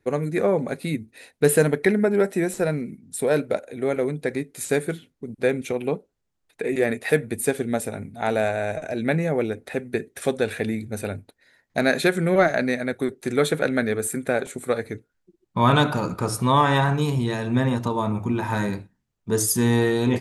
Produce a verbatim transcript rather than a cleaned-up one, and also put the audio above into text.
البرامج دي اه اكيد. بس انا بتكلم بقى دلوقتي مثلا سؤال بقى، اللي هو لو انت جيت تسافر قدام ان شاء الله، يعني تحب تسافر مثلا على المانيا ولا تحب تفضل الخليج مثلا؟ انا شايف ان هو يعني انا كنت اللي هو شايف المانيا، بس انت شوف رايك كده. هو انا ك- كصناعة يعني هي المانيا طبعا وكل حاجة، بس